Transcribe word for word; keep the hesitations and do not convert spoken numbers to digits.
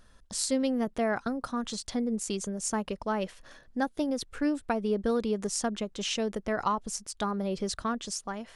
Assuming that there are unconscious tendencies in the psychic life, nothing is proved by the ability of the subject to show that their opposites dominate his conscious life.